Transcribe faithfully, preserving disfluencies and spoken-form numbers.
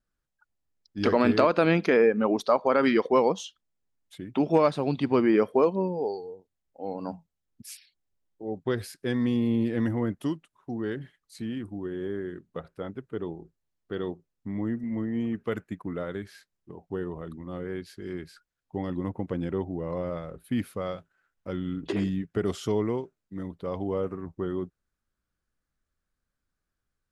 ¿Y Te a qué? comentaba también que me gustaba jugar a videojuegos. Sí. ¿Tú juegas algún tipo de videojuego o, o no? O pues en mi, en mi juventud jugué, sí, jugué bastante, pero, pero muy, muy particulares los juegos. Algunas veces con algunos compañeros jugaba FIFA, al- Sí. y, pero solo me gustaba jugar juegos